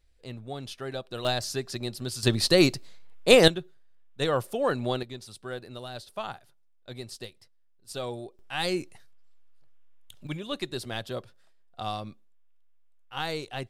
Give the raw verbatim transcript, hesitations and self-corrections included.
and won straight up their last six against Mississippi State, and they are four and one against the spread in the last five against State. So I, when you look at this matchup, um, I I